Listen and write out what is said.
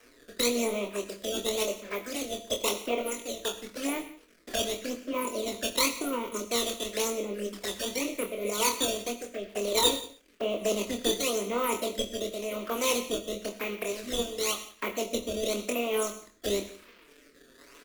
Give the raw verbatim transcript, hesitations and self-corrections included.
años desde que estoy aquí en la legislatura, y es que cualquier base de infraestructura beneficia, en este caso, a, a todos los empleados de la administración pública, pero la base de impuestos en general eh, beneficia a todos, ¿no? A aquel que quiere tener un comercio, aquel que está emprendiendo, aquel que quiere un empleo. Eh,